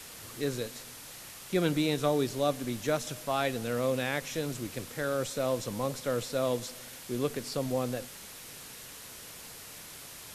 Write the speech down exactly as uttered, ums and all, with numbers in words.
is it? Human beings always love to be justified in their own actions. We compare ourselves amongst ourselves. We look at someone that